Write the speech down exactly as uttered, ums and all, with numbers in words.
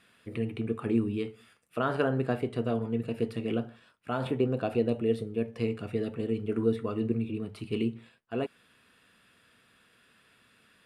Argentina की team जो खड़ी हुई है। फ्रांस का रन भी काफ़ी अच्छा था, उन्होंने भी काफ़ी अच्छा खेला। फ्रांस की टीम में काफ़ी ज़्यादा प्लेयर्स इंजर्ड थे, काफ़ी ज़्यादा प्लेयर इंजर्ड हुए, उसके बावजूद भी उनकी टीम अच्छी खेली। हालांकि